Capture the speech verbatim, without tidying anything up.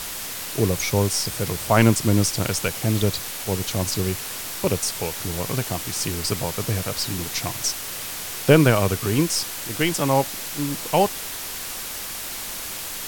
Olaf Scholz, the federal finance minister, as their candidate for the chancellery, but it's folklore, they can't be serious about it, they have absolutely no chance. Then there are the Greens. The Greens are now out